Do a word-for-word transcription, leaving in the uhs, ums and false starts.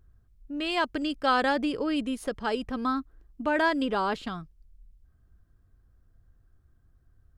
में अपनी कारा दी होई दी सफाई थमां बड़ा निराश आं।